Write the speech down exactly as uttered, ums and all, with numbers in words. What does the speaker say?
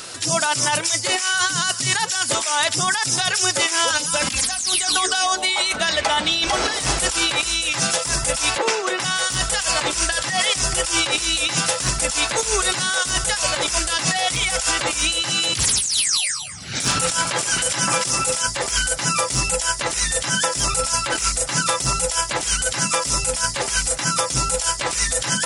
थोड़ा नरम जिहा तेरा दा सुभाए थोड़ा गर्म जिहा सखी दा तू जदों दा ओदी गल दा नी मुंडा दी कदी कूरना चलदा नी मुंडा तेरी अख दी कदी कूरना चलदा नी मुंडा तेरी अख दी